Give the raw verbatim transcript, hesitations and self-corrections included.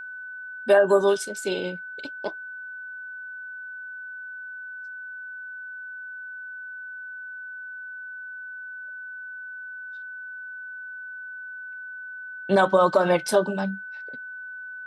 De algo dulce, sí. No puedo comer Chocman.